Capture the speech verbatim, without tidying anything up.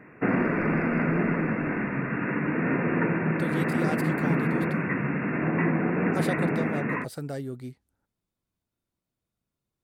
تو یہ تھی آج کی کہانی دوستوں، آشا کرتا ہوں آپ کو پسند آئی ہوگی۔